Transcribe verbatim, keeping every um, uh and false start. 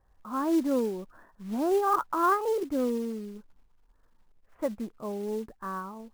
"Idle! They are idle!" said the Old Owl.